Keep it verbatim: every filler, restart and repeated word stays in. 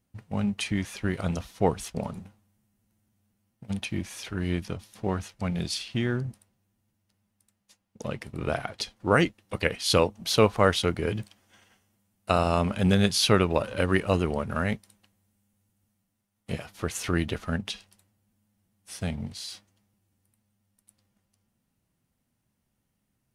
one, two, three on the fourth one. One, two, three. The fourth one is here. Like that, right? Okay, so, so far so good. Um, and then it's sort of what? Every other one, right? Yeah, for three different things.